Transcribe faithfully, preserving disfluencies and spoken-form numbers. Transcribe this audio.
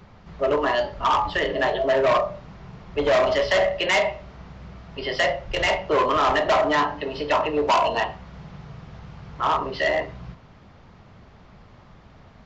và lúc này nó xuất hiện cái này trong đây rồi. Bây giờ mình sẽ set cái nét, mình sẽ set cái nét tường nó là nét động nha, thì mình sẽ chọn cái viewport này này. Đó, mình sẽ